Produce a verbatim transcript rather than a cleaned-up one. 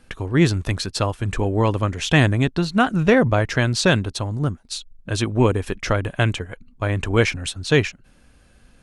Practical reason thinks itself into a world of understanding, it does not thereby transcend its own limits, as it would if it tried to enter it by intuition or sensation.